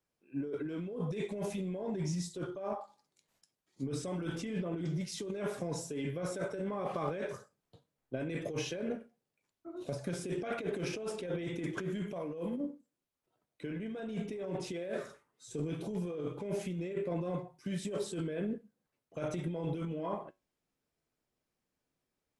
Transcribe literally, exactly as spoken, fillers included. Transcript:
le, le mot déconfinement n'existe pas, me semble-t-il, dans le dictionnaire français. Il va certainement apparaître l'année prochaine, parce que ce n'est pas quelque chose qui avait été prévu par l'homme, que l'humanité entière se retrouve confinée pendant plusieurs semaines, pratiquement deux mois.